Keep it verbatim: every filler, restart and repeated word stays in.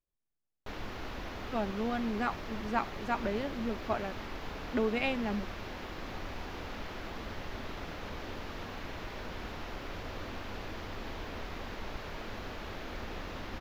Chuẩn luôn, giọng giọng giọng đấy được gọi là đối với em là một